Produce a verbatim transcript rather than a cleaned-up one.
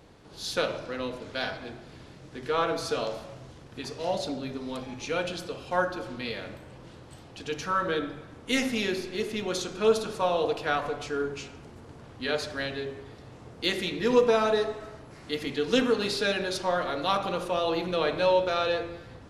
So, right off the bat, that God himself is ultimately the one who judges the heart of man to determine if he, is, if he was supposed to follow the Catholic Church, yes, granted, if he knew about it, if he deliberately said in his heart, I'm not going to follow even though I know about it,